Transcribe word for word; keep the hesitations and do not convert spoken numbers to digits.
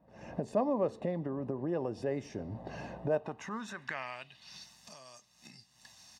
And some of us came to the realization that the truths of God uh,